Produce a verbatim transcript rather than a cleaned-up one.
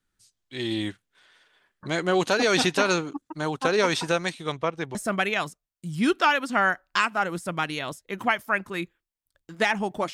Y me, me gustaría visitar, me gustaría visitar México en parte. Somebody else. You thought it was her. I thought it was somebody else. And quite frankly, that whole question